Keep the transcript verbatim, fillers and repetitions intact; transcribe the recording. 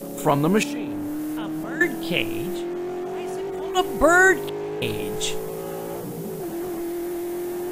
from the machine. A bird cage? Why is it called a bird cage?